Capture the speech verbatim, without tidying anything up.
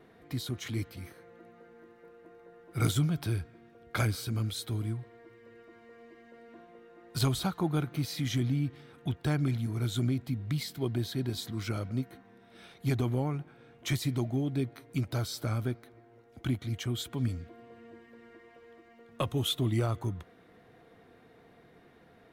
tisočletjih. Razumete, kaj sem vam storil? Za vsakogar, ki si želi v temelju razumeti bistvo besede služabnik, je dovolj, če si dogodek in ta stavek prikliče v spomin. Apostol Jakob